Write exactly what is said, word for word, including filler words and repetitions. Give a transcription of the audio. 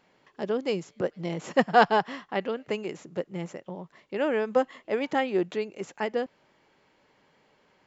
I don't think it's bird nest I don't think it's bird nest at all you know remember every time you drink it's either